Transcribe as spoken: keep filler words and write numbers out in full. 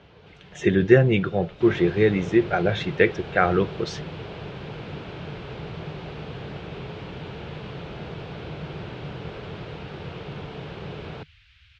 C'est le dernier grand projet réalisé par l'architecte Carlo Crocè.